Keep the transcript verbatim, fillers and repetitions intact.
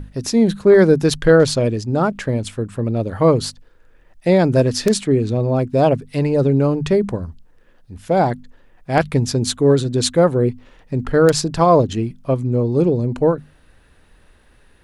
It seems clear that this parasite is not transferred from another host, and that its history is unlike that of any other known tapeworm. In fact, Atkinson scores a discovery in parasitology of no little importance.